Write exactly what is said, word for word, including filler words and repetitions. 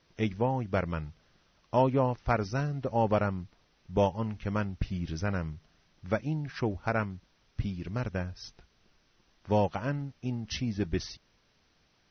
ای وای بر من، آیا فرزند آورم با آن که من پیرزنم و این شوهرم پیرمرد است؟ واقعا این چیز بسیار